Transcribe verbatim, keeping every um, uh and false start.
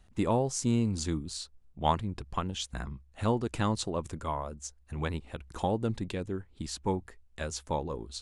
The all-seeing Zeus, wanting to punish them, held a council of the gods, and when he had called them together, he spoke as follows.